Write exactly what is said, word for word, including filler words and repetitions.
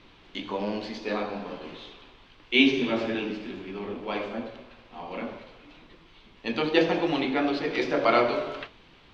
y con un sistema compromiso. Este va a ser el distribuidor Wi-Fi ahora. Entonces ya están comunicándose este aparato